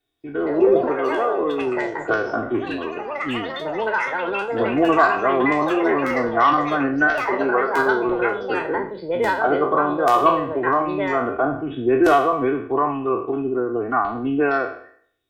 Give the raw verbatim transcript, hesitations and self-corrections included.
இந்த உருளைக்கிழங்குல ஒரு கன்ஃபியூஷன் வருது. இந்த மூணு தான் அதாவது ஒன்று வந்து இந்த ஞானம் தான் என்ன சொல்லி வளர்க்குறது. அதுக்கப்புறம் வந்து அகம் புறம் அந்த கன்ஃபியூஷன் எது அகம் எது புறம்ங்கிற புரிஞ்சுக்கிறது. ஏன்னா நீங்கள்